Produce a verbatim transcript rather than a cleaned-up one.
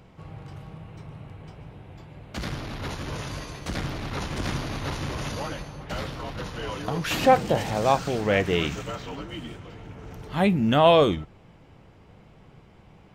Oh, shut the hell up already. I know.